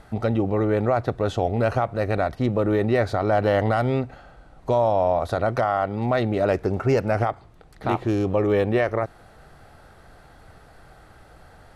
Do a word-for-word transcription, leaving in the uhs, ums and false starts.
กันอยู่บริเวณราชประสงค์นะครับในขณะที่บริเวณแยกศาลาแดงนั้นก็สถานการณ์ไม่มีอะไรตึงเครียดนะครับนี่คือบริเวณแยก